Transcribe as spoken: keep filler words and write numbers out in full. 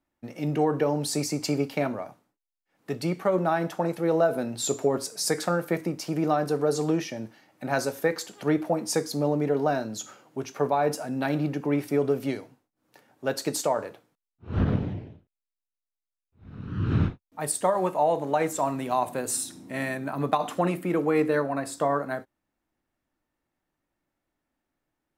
an indoor dome C C T V camera. The D Pro nine twenty-three eleven supports six hundred fifty T V lines of resolution and has a fixed three point six millimeter lens, which provides a ninety degree field of view. Let's get started. I start with all the lights on in the office, and I'm about twenty feet away there when I start, and I